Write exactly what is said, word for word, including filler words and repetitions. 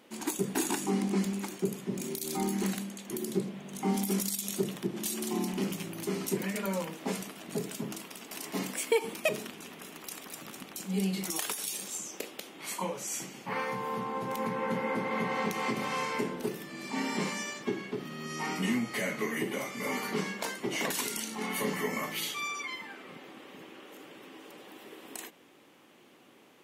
You need to do this, of course. New Cadbury Dark Milk. Chocolate for grown-ups.